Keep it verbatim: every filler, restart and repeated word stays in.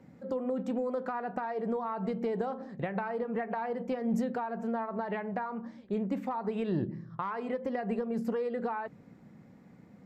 തൊണ്ണൂറ്റി മൂന്ന് കാലത്തായിരുന്നു ആദ്യത്തേത്. രണ്ടായിരം രണ്ടായിരത്തി അഞ്ച് കാലത്ത് നടന്ന രണ്ടാം ഇന്തിഫാദയിൽ ആയിരത്തിലധികം ഇസ്രയേലുകാർ